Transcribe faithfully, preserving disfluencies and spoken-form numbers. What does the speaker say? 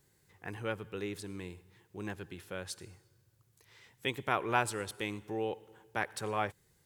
and whoever believes in me will never be thirsty. Think about Lazarus being brought back to life.